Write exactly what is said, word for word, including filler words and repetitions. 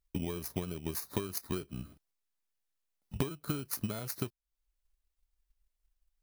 was when it was first written. Burckert's masterpiece